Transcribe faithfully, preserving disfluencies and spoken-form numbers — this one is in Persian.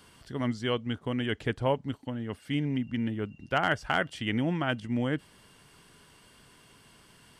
کنم زیاد میکنه یا کتاب میخونه یا فیلم میبینه یا درس هر چی، یعنی اون مجموعه